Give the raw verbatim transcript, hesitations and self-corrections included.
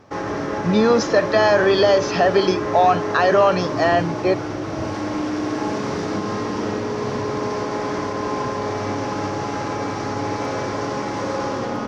New satire relies heavily on irony and it